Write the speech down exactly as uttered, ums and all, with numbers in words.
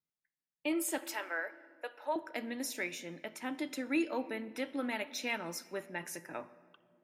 In September, the Polk administration attempted to reopen diplomatic channels with Mexico.